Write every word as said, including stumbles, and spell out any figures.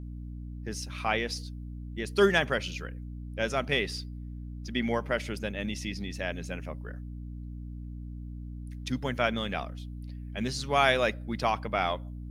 his highest. He has thirty-nine pressures rating. That is on pace to be more pressures than any season he's had in his N F L career. two point five million dollars. And this is why, like, we talk about